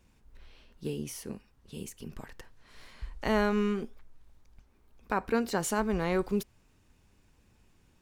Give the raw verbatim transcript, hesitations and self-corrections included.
E é isso, e é isso que importa. Um, pá, pronto, já sabem, não é? Eu comecei